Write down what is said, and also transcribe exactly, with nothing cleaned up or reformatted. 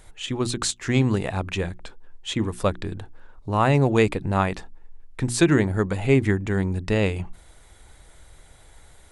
She was extremely abject, she reflected, lying awake at night, considering her behavior during the day.